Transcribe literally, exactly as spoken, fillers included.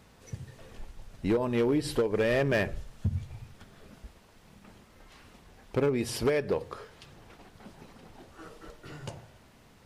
i on je u isto vreme prvi svedok